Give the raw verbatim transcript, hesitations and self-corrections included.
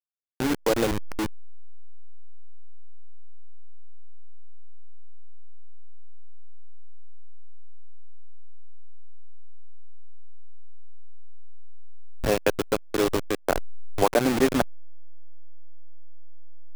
ولا المفروض؟ وكان البريزما